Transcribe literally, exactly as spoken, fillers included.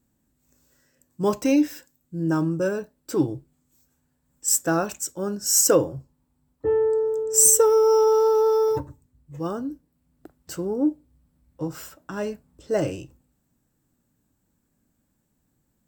Motif number two starts on so. So, one, two, off I play.